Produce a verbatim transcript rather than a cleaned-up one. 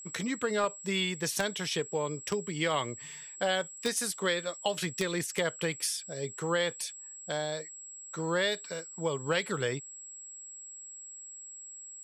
Can you bring up the, the censorship on Toby Young? Uh, this is great. Obviously, Daily Skeptics, uh, great, uh, great, uh, well, regularly.